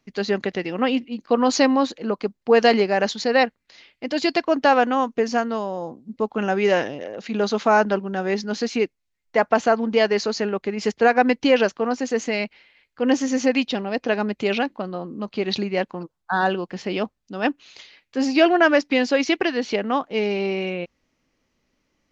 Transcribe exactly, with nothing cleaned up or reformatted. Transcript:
situación que te digo, ¿no? Y, y conocemos lo que pueda llegar a suceder. Entonces yo te contaba, ¿no? Pensando un poco en la vida, eh, filosofando alguna vez, no sé si te ha pasado un día de esos en lo que dices, trágame tierras, ¿conoces ese, conoces ese dicho, ¿no ve? Trágame tierra, cuando no quieres lidiar con algo, qué sé yo, ¿no ve? Entonces yo alguna vez pienso, y siempre decía, ¿no? Eh,